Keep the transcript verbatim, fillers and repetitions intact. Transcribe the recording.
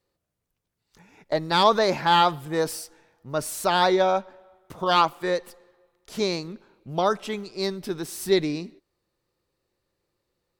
And now they have this Messiah, prophet, king marching into the city.